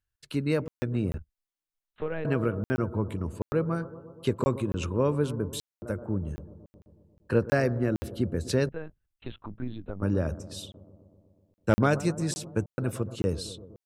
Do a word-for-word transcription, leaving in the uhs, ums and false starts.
σκηνή από ταινία. Φοράει ένα βραγμένο κόκκινο φόρεμα και κόκκινες γόβες με ψηλά τακούνια. Κρατάει μια λευκή πετσέτα και σκουπίζει τα μαλλιά της. Τα μάτια της πετάνε φωτιές.